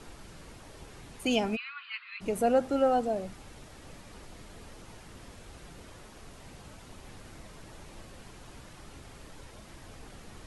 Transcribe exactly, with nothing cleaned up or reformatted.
Sí, a mí me imagino que solo tú lo vas a ver.